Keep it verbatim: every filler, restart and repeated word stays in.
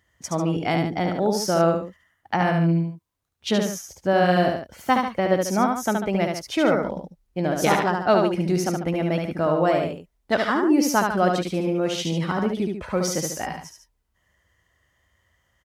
Tommy, and, and also um, just the fact that it's not something that's curable. You know, it's yeah. not like, oh, we can do something and make it go away. Now, how are you psychologically and emotionally, how did you process that?